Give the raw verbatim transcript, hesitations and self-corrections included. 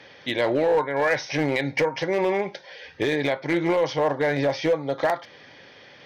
Et la World Wrestling Entertainment est la plus grosse organisation de catch